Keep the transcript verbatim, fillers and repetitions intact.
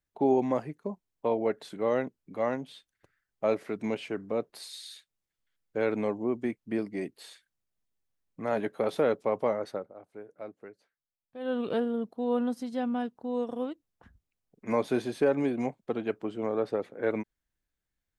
Cubo Mágico, Howard Garn, Garns, Alfred Musher Butts, Erno Rubik, Bill Gates. No, yo qué vas a ver, papá, Alfred, Alfred. Pero el, el cubo no se llama el cubo Rubik. No sé si sea el mismo, pero ya puse uno al azar. Erno.